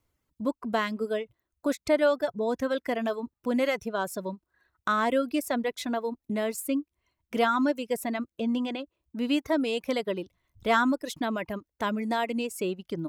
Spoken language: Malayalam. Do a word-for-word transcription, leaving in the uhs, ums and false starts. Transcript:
ബുക്ക് ബാങ്കുകൾ കുഷ്ഠരോഗ ബോധവൽക്കരണവും പുനരധിവാസവും, ആരോഗ്യ സംരക്ഷണവും നഴ്സിംഗ്, ഗ്രാമവികസനം എന്നിങ്ങനെ വിവിധ മേഖലകളിൽ രാമകൃഷ്ണ മഠം തമിഴ്നാടിനെ സേവിക്കുന്നു.